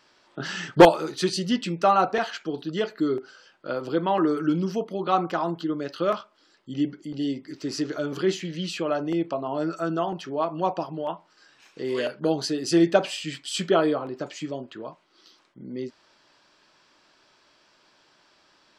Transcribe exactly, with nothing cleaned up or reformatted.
Bon, ceci dit, tu me tends la perche pour te dire que euh, vraiment le, le nouveau programme quarante kilomètres heure, il est, il est, c'est un vrai suivi sur l'année pendant un, un an, tu vois, mois par mois. Et oui. euh, bon, c'est l'étape su supérieure, l'étape suivante, tu vois. Mais